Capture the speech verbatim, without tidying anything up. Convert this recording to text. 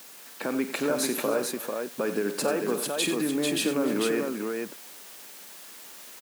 can be classified by their type of two-dimensional grid